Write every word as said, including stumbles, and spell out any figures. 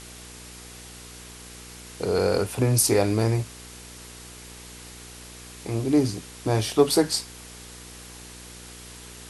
آه، فرنسي، ألماني، إنجليزي. ماشي، توب ستة.